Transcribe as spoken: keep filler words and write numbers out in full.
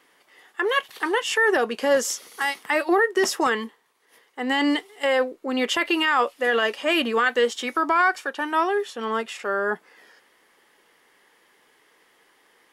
I'm not, I'm not sure though, because I, I ordered this one, and then uh, when you're checking out, they're like, hey, do you want this cheaper box for ten dollars? And I'm like, sure.